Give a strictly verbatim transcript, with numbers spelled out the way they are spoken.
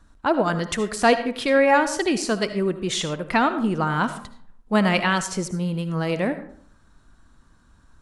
I wanted to excite your curiosity so that you would be sure to come, he laughed, when I asked his meaning later.